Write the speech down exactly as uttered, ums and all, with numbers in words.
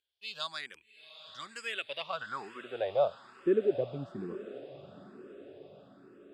రామాయణం రెండు వేల పదహారులో విడుదలైన తెలుగు డబ్బింగ్ సినిమా.